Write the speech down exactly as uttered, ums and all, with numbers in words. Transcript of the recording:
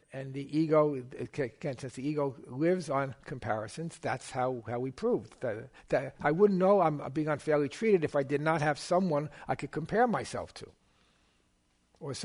And the ego, again, since the ego lives on comparisons, that's how, how we proved that, that I wouldn't know I'm being unfairly treated if I did not have someone I could compare myself to.